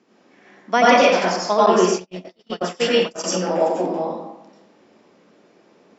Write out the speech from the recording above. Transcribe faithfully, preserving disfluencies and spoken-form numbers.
Budget has always been a key constraint for Singapore football.